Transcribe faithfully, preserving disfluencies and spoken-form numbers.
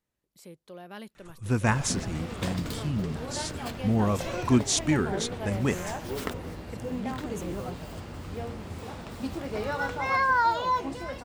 Vivacity than keenness, more of good spirits than wit.